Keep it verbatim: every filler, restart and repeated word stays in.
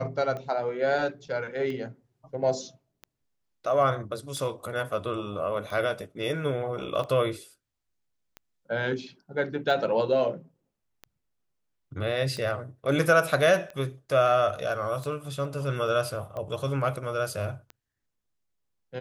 ثلاث حلويات شرقية في مصر. طبعا البسبوسة والكنافة دول أول حاجات اتنين، والقطايف. ماشي، الحاجات دي بتاعت رمضان. ماشي يا عم، قول لي ثلاث حاجات بت يعني على طول في شنطة المدرسة أو بتاخدهم معاك المدرسة يعني.